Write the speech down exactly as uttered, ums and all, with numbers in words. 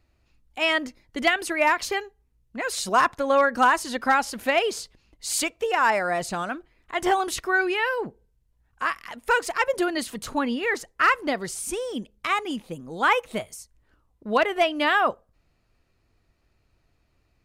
And the Dems' reaction? Now slap the lower classes across the face, sick the I R S on them, and tell them screw you. I, folks, I've been doing this for twenty years. I've never seen anything like this. What do they know?